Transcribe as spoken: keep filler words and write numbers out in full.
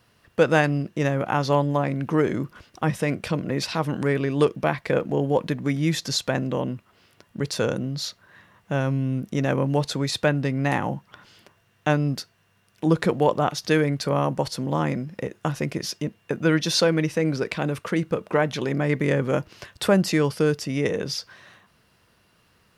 But then, you know, as online grew, I think companies haven't really looked back at, well, what did we used to spend on returns, um, you know, and what are we spending now? And look at what that's doing to our bottom line. It, I think it's it, there are just so many things that kind of creep up gradually, maybe over twenty or thirty years.